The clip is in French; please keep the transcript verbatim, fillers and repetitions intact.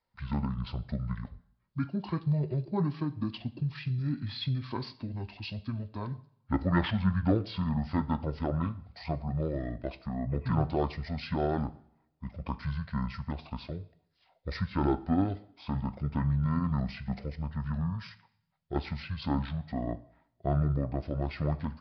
épisode avec des symptômes délirants. Mais concrètement, en quoi le fait d'être confiné est si néfaste pour notre santé mentale? La première chose évidente, c'est le fait d'être enfermé, tout simplement euh, parce que manquer d'interaction sociale, et de contact physique est super stressant. Ensuite, il y a la peur, celle d'être contaminé, mais aussi de transmettre le virus. À ceci s'ajoute euh, un nombre d'informations incalculable